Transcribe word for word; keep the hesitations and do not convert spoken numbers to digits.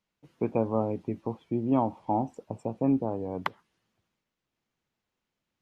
peut avoir été poursuivi en France à certaines périodes.